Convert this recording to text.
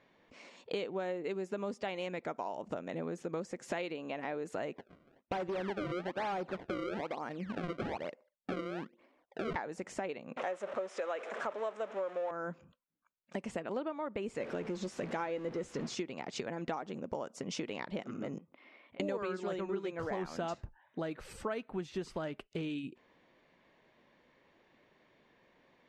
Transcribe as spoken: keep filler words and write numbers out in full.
it was it was the most dynamic of all of them, and it was the most exciting. And I was like, by the end of it, I was like, oh, I just hold on, and we got it. And yeah, it was exciting, as opposed to like a couple of them were more, like I said, a little bit more basic. Like it's just a guy in the distance shooting at you, and I'm dodging the bullets and shooting at him, and and or nobody's really like a moving really close around. Up. Like Frike was just like a